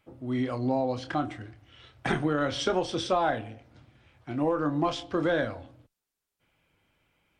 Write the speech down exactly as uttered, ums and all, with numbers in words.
We a lawless country. We're a civil society. An order must prevail.